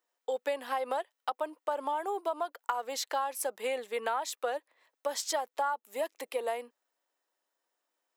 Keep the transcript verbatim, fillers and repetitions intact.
Oppenheimer अपन परमाणु बमक आविष्कार सँ भेल विनाश पर पश्चाताप व्यक्त केलनि।